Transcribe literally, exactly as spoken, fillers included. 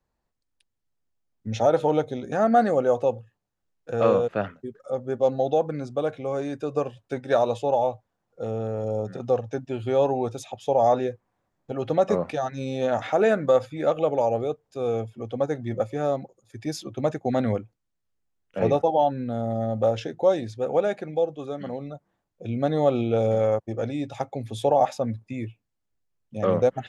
مش عارف اقول لك ال... يعني مانيوال يعتبر. اه، آه، فاهمك. بيبقى بيبقى الموضوع بالنسبة لك اللي هو ايه، تقدر تجري على سرعة، آه، مم. تقدر تدي غيار وتسحب سرعة عالية. في الاوتوماتيك اه. يعني حاليا بقى في اغلب العربيات آه، في الاوتوماتيك بيبقى فيها فتيس اوتوماتيك ومانيوال. فده ايوه. طبعا آه، بقى شيء كويس بقى، ولكن برضو زي ما مم. قلنا المانيوال مم. آه، بيبقى ليه تحكم في السرعة احسن بكتير. يعني اه. دايما